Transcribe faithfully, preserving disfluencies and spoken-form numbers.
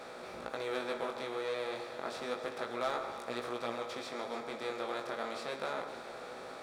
a nivel deportivo ha sido espectacular. He disfrutado muchísimo compitiendo con esta camiseta.